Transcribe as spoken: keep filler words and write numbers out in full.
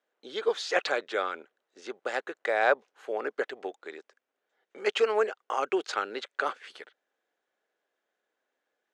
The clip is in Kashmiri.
یہِ گوٚو سٮ۪ٹھاہ جان زِ بہٕ ہٮ۪کہٕ کیب فونہٕ پٮ۪ٹھٕ بُک کٔرِتھ۔ مےٚ چھُنہٕ وۄنۍ آٹو ژھانڈنٕچ کانٛہہ فِکر۔